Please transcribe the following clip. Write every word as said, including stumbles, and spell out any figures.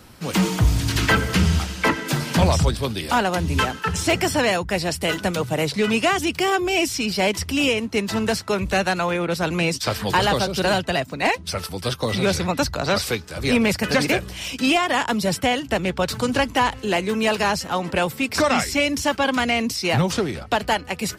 Bueno. Hola, Polls, bon dia. Hola, bon dia. Sé que sabeu que Gestel també ofereix llum i gas i que, a més, si ja ets client, tens un descompte de nou euros al mes a la factura del telèfon, eh? Saps moltes coses. Jo sé moltes coses. Perfecte, aviam. I més que te diré. I ara, amb Gestel, també pots contractar la llum i el gas a un preu fix i sense permanència. No ho sabia. Per tant, aquest